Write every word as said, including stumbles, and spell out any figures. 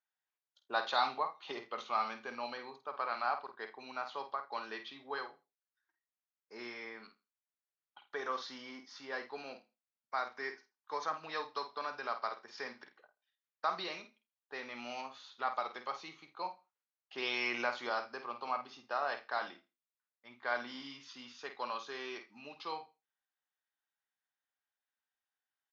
La changua, que personalmente no me gusta para nada porque es como una sopa con leche y huevo. Eh, pero sí, sí hay como parte, cosas muy autóctonas de la parte céntrica. También tenemos la parte pacífico, que la ciudad de pronto más visitada es Cali. En Cali sí se conoce mucho